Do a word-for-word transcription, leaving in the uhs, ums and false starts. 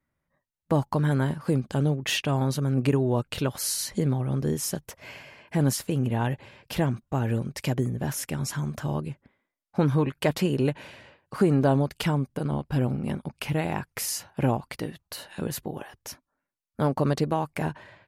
Bakom henne skymtar Nordstan som en grå kloss i morgondiset. Hennes fingrar krampar runt kabinväskans handtag. Hon hulkar till, skyndar mot kanten av perrongen och kräks rakt ut över spåret. När hon kommer tillbaka